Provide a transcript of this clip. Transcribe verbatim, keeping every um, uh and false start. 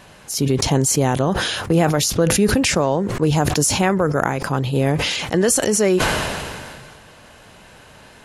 Studio ten Seattle. We have our split view control. We have this hamburger icon here. And this is a